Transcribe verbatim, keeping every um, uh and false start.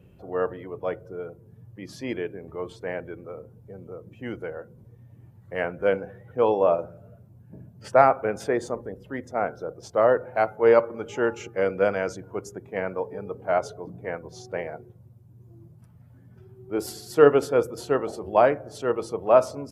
to wherever you would like to be seated and go stand in the in the pew there. And then he'll uh, stop and say something three times at the start, halfway up in the church, and then as he puts the candle in the Paschal candle stand. This service has the service of light, the service of lessons,